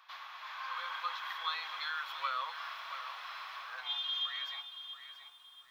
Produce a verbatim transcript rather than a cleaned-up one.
So we have a bunch of flame here as well. And we're using